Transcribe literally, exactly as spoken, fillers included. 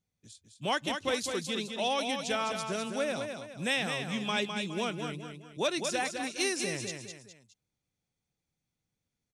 Marketplace for getting all your jobs done well. Now, you might be wondering, what exactly is Angie?